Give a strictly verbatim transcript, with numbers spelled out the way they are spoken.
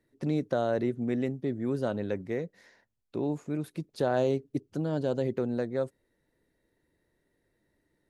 इतनी तारीफ, मिलियन पे व्यूज आने लग गए। तो फिर उसकी चाय इतना ज्यादा हिट होने लग गया।